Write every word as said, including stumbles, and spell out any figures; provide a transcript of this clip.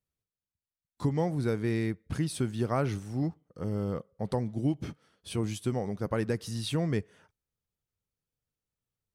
comment vous avez pris ce virage, vous, euh, en tant que groupe, sur justement, donc tu as parlé d'acquisition, mais